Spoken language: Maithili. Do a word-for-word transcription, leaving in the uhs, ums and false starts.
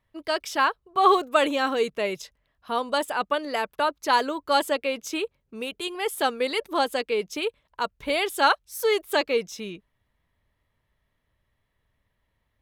कक्षा बहुत बढ़िया होइत अछि। हम बस अपन लैपटॉप चालू कऽ सकैत छी, मीटिंगमे सम्मिलित भऽ सकैत छी आ फेरसँ सूति सकैत छी।